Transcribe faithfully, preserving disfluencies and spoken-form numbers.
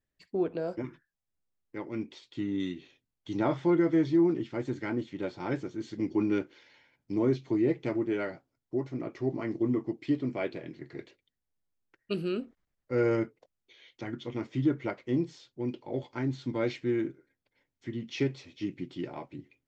Gut, ne? Ja, ja und die, die Nachfolgerversion, ich weiß jetzt gar nicht, wie das heißt, das ist im Grunde ein neues Projekt, da wurde der Code von Atom im Grunde kopiert und weiterentwickelt. Mhm. Äh, Da gibt es auch noch viele Plugins und auch eins zum Beispiel für die Chat-G P T-A P I.